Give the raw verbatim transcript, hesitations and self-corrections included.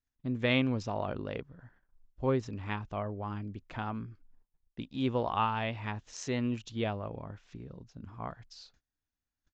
In vain was all our labour, poison hath our wine become, the evil eye hath singed yellow our fields and hearts.